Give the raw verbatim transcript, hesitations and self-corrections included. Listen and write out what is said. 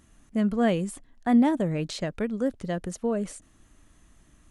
Then Blaise, another aged shepherd, lifted up his voice.